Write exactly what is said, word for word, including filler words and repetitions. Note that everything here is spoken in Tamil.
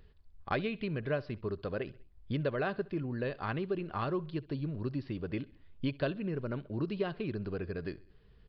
ஐஐடி மெட்ராஸை பொறுத்தவரை, இந்த வளாகத்தில் உள்ள அனைவரின் ஆரோக்கியத்தையும் உறுதி செய்வதில் இக்கல்வி நிறுவனம் உறுதியாக இருந்து வருகிறது.